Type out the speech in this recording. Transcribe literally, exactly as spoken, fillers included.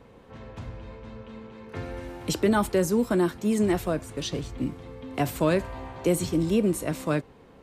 Ich bin auf der Suche nach diesen Erfolgsgeschichten. Erfolg, der sich in Lebenserfolg